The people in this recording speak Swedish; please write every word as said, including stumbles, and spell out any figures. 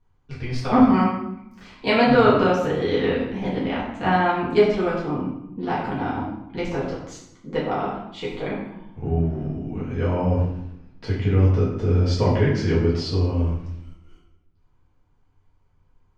Mm-hmm. Ja, men då, då säger ju Hailey det att um, jag tror att hon lär kunna lista ut att det var Schüchter. Oh, ja. Tycker du att ett uh, startkrig är jobbigt så...